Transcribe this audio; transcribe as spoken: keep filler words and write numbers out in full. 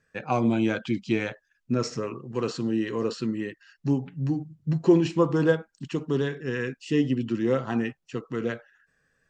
E, Almanya, Türkiye nasıl, burası mı iyi, orası mı iyi? Bu bu bu konuşma böyle çok böyle e, şey gibi duruyor. Hani çok böyle